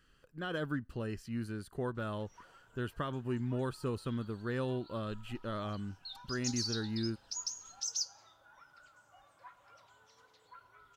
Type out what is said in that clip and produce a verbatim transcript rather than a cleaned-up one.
not every place uses Korbel. There's probably more so some of the rail uh, G, um, brandies that are used.